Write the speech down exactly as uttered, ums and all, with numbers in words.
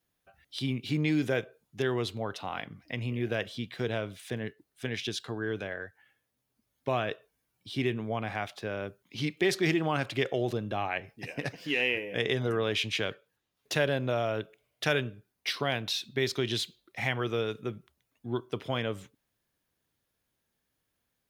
he he knew that there was more time, and he knew that he could have finished finished his career there, but he didn't want to have to, he basically, he didn't want to have to get old and die yeah. Yeah, yeah, yeah. in the relationship. Ted and, uh, Ted and Trent basically just hammer the, the, the point of